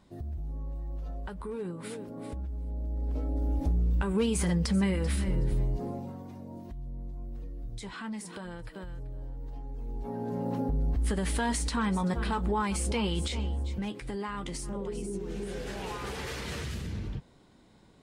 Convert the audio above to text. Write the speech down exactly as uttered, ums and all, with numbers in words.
A groove. A reason to move. Johannesburg. For the first time on the Club Y stage, make the loudest noise.